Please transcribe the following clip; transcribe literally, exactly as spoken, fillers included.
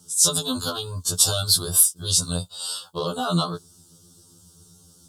something I'm coming to terms with recently. Well, no, not really.